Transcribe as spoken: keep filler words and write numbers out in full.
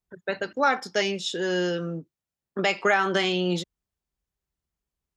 Espetacular, tu tens, hum, background em